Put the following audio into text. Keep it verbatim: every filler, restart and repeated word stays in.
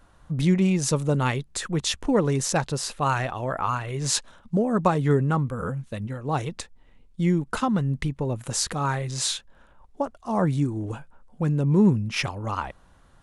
Beauties of the night, which poorly satisfy our eyes, more by your number than your light, you common people of the skies, what are you when the moon shall rise?